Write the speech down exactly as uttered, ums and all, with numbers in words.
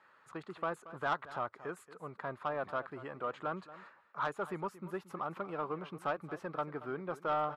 richtig weiß, Werktag ist und kein Feiertag wie hier in Deutschland. Heißt das, Sie mussten sich zum Anfang Ihrer römischen Zeit ein bisschen dran gewöhnen, dass da